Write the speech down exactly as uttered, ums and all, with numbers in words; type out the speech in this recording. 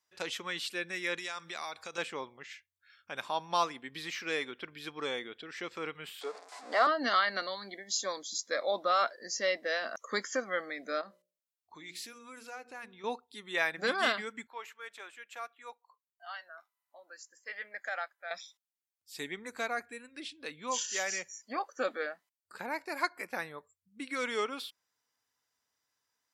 taşıma işlerine yarayan bir arkadaş olmuş. Hani hammal gibi bizi şuraya götür, bizi buraya götür. Şoförümüzsün. Yani aynen onun gibi bir şey olmuş işte. O da şeyde Quicksilver mıydı? Quicksilver zaten yok gibi yani. Değil bir mi? Geliyor bir koşmaya çalışıyor, çat yok. Aynen. O da işte sevimli karakter. Sevimli karakterin dışında yok yani. Yok tabii. Karakter hakikaten yok. Bir görüyoruz.